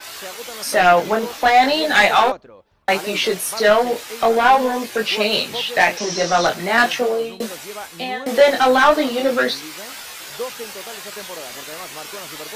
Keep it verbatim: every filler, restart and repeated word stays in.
So when planning, I always like you should still allow room for change that can develop naturally, and then allow the universe